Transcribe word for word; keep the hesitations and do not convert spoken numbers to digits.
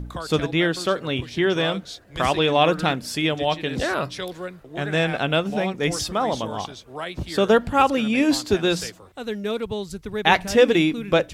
So the deer certainly hear them, probably a lot of times see them walking. Yeah. And then another thing, they smell them a lot. So they're probably used to this other notables at the activity, but